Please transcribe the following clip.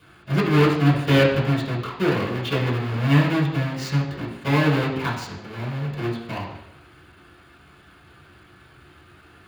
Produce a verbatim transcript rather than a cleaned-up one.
As it was, the affair produced a core which ended in Leander's being sent to a faraway castle belonging to his father.